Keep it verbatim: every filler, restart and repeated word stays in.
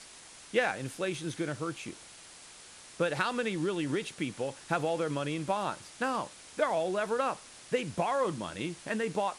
Yeah, inflation is going to hurt you. But how many really rich people have all their money in bonds? No, they're all levered up. They borrowed money and they bought